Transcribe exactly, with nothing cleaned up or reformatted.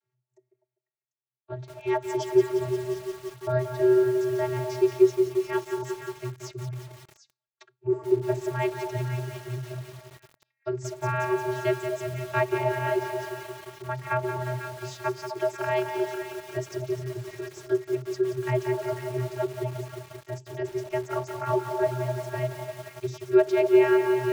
Und herzlich willkommen heute zu deiner täglichen Herzensreflexion. Was meine ich damit? Und zwar, ich werde jetzt eine Frage erhalten. Makaber, wie schaffst du das eigentlich, dass du diese Gefühlsreflexion im Alltag unterbringst, dass du das nicht ganz aus dem Auge verlierst, weil ich würde ja gerne